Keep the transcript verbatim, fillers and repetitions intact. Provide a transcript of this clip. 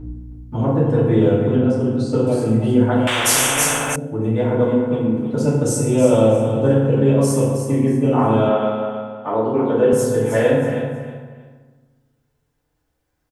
مهارة التربية كل الناس بتبص لها إن هي حاجة سهلة وإن هي حاجة ممكن تكتسب، بس هي مقدار التربية أثر كتير جدا على على دور المدارس في الحياة.